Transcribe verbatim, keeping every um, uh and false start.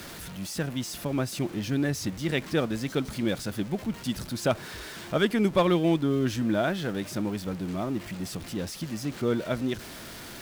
du service formation et jeunesse et directeur des écoles primaires. Ça fait beaucoup de titres tout ça. Avec eux, nous parlerons de jumelage avec Saint-Maurice-Val-de-Marne et puis des sorties à ski des écoles à venir.